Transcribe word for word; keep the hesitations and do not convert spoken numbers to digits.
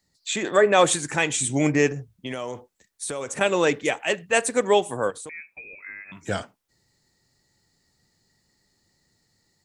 she right now she's kind she's wounded, you know, so it's kind of like, yeah, I, that's a good role for her. So yeah.